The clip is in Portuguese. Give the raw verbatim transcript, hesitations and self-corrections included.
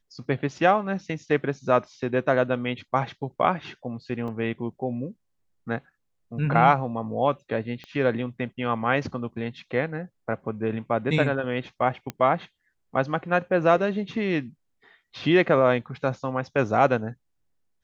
superficial, né, sem ser precisado ser detalhadamente parte por parte, como seria um veículo comum, né, um Uhum. carro, uma moto, que a gente tira ali um tempinho a mais quando o cliente quer, né, para poder limpar Sim. detalhadamente parte por parte. Mas maquinário pesado a gente tira aquela incrustação mais pesada, né?